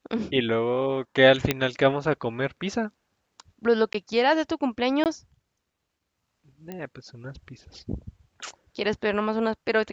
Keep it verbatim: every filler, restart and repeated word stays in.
Y luego, ¿qué al final qué vamos a comer? ¿Pizza? Pues lo que quieras de tu cumpleaños. Eh, pues unas pizzas. Quieres pedir nomás unas, pero